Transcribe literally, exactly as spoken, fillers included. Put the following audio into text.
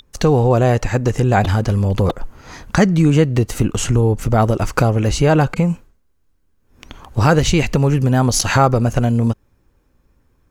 وهو لا يتحدث إلا عن هذا الموضوع. قد يجدد في الأسلوب في بعض الأفكار والأشياء، لكن وهذا شيء حتى موجود من أيام الصحابة مثلا، أنه